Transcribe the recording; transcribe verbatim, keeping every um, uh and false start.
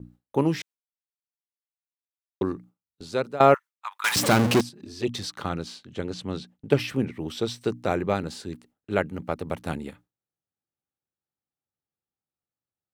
کنۄہ شیتھ زرداد افغانستان کِس زیٖٹھِس خانس جنگس منٛز دۄشوٕنی روسس تہٕ طالبانس سۭتۍ لڑنہٕ پتہٕ برطانیہ۔